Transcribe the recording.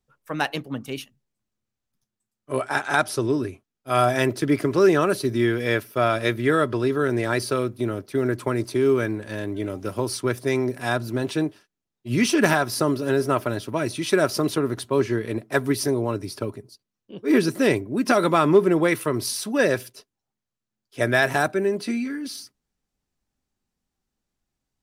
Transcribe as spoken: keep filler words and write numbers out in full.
from that implementation. Oh, absolutely. Uh, and to be completely honest with you, if uh, if you're a believer in the I S O, you know, two twenty-two and and you know the whole Swift thing Abs mentioned, you should have some, and it's not financial advice, you should have some sort of exposure in every single one of these tokens. But here's the thing: we talk about moving away from Swift. Can that happen in two years?